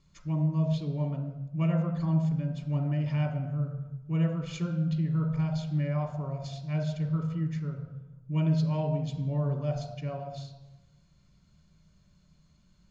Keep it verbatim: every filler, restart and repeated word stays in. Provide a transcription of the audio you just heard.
If one loves a woman, whatever confidence one may have in her, whatever certainty her past may offer us as to her future, one is always more or less jealous.